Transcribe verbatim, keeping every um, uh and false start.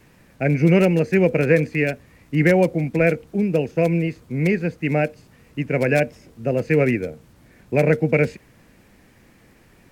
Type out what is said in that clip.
Ens honora amb la seva presència i veu acomplert un dels somnis més estimats i treballats de la seva vida, la recuperació